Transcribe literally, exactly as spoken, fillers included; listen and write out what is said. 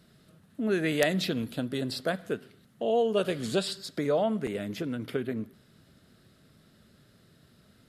Only the engine can be inspected. All that exists beyond the engine, including